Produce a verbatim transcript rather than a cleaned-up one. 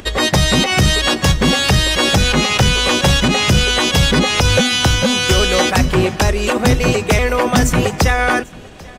जो लोका की परी होली गेणो मसी चांद